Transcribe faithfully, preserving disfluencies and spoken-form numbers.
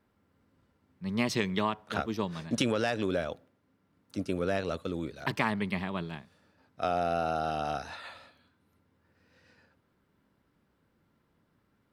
ในแง่เชิงยอดท่านผู้ชมนะจริงๆวันแรกรู้แล้วจริงๆวันแรกเราก็รู้อยู่แล้วอาการเป็นไงฮะวันแรก